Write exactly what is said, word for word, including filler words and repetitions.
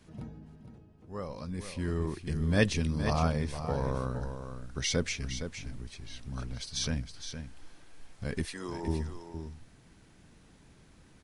Well, and if you imagine life or perception, perception, which is more or less the same, the same. Uh, if you